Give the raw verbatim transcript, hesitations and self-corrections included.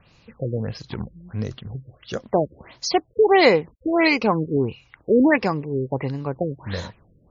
관련해서 좀 안내 좀 해보죠. 네. 십칠 일 토요일 경기, 오늘 경기가 되는 거죠. 네.